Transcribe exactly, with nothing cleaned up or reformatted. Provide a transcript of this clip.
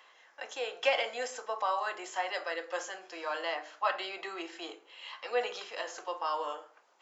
Okay, get a new superpower decided by the person to your left. What do you do with it? I'm going to give you a superpower.